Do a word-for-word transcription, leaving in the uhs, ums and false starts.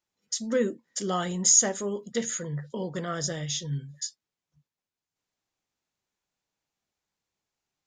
Its roots lie in several different organisations.